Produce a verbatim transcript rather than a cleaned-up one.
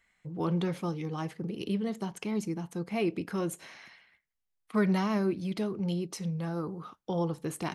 wonderful your life can be. Even if that scares you, that's okay because for now, you don't need to know all of the steps.